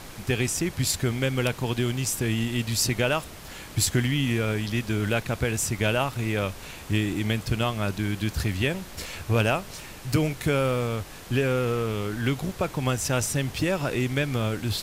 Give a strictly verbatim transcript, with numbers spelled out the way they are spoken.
intéressé, puisque même l'accordéoniste est du Ségallard, puisque lui, euh, il est de la Capelle Ségallard et, euh, et, et maintenant de, de Trévien. Voilà. Donc, euh, le, le groupe a commencé à Saint-Pierre et même le,